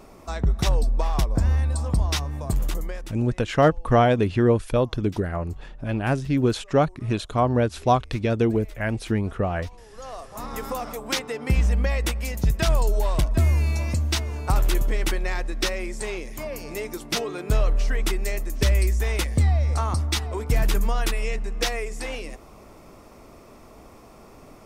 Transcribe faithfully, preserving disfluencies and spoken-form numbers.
And with a sharp cry, the hero fell to the ground, and as he was struck, his comrades flocked together with answering cry. You fucking with that means it made to get your dough up. I've been pimping at the day's end. Niggas pulling up, tricking at the day's end. Uh, we got the money at the day's end.